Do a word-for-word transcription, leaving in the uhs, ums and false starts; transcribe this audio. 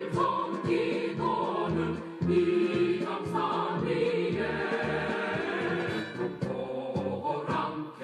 전 기도는 이 감사 위에